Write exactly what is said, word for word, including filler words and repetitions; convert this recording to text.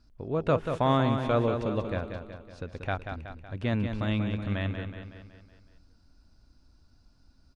"But what a fine fellow to look at," said the captain, again playing the commander.